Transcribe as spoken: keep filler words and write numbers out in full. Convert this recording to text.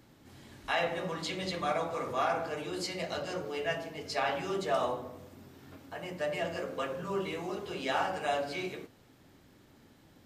આ એમને બોલશે મેં જે મારા ઉપર વાર કર્યો છે ને અગર હું એનાથી ને ચાલ્યો જાઉં અને તને અગર બદલો લેવો તો યાદ રાખજે